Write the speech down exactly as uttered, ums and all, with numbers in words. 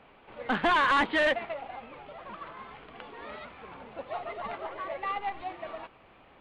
Asher!